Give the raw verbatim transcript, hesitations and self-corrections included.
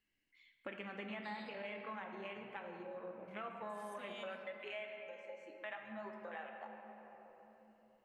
porque no tenía nada que ver con Ariel, cabello rojo, el color Sí. de piel, entonces sí, pero a mí me gustó la verdad.